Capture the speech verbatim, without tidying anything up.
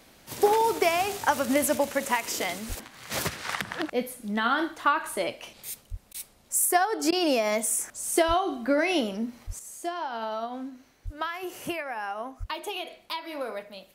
Full day of invisible protection. It's non-toxic. So genius. So green. So my hero. I take it everywhere with me.